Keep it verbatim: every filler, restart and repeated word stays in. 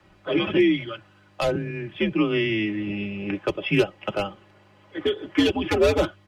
¿A dónde iban? Al centro de, de discapacidad, acá. ¿Queda muy cerca de acá?